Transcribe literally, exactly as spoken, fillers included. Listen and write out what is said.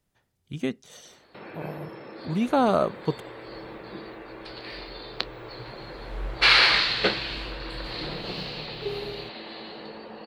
이게 어, 우리가 보통